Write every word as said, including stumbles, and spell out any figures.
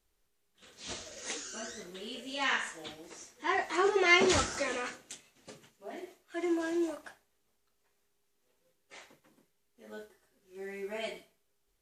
Bunch of lazy assholes. How, how do mine look, Grandma? What? How do mine look? They look very red.